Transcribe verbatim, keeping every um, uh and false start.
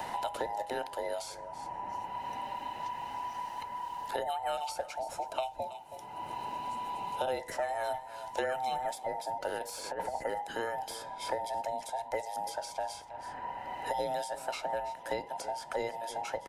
d'après la P P S. Première section football. Later, there are numerous homes and beds of their parents, sons and daughters, brothers and sisters. And numerous official payments, payments and trips.